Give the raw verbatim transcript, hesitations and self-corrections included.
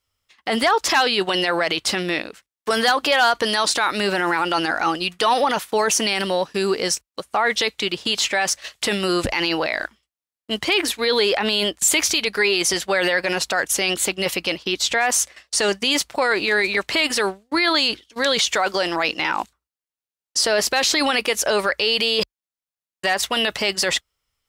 And they'll tell you when they're ready to move. When they'll get up and they'll start moving around on their own. You don't want to force an animal who is lethargic due to heat stress to move anywhere. And pigs really, I mean, sixty degrees is where they're going to start seeing significant heat stress. So these poor, your, your pigs are really, really struggling right now. So especially when it gets over eighty, that's when the pigs are